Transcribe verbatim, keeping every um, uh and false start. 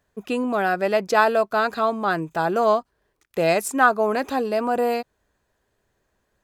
Banking मळावेल्या ज्या लोकांक हांव मानतालों तेच नागवणे थाल्ले मरे.